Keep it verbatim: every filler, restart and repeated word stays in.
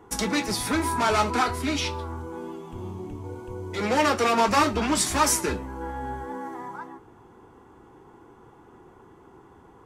Gebet ist fünfmal am Tag Pflicht. Im Monat Ramadan, du musst fasten.